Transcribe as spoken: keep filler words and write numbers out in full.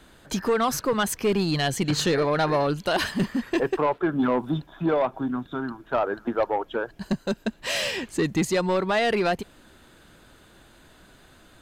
Ti conosco mascherina, si diceva una volta. È proprio il mio vizio a cui non so rinunciare, il viva voce. Senti, siamo ormai arrivati